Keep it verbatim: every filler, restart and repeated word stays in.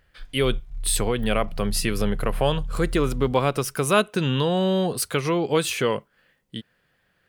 І от сьогодні раптом сів за мікрофон. Хотілося б багато сказати, ну, скажу ось що.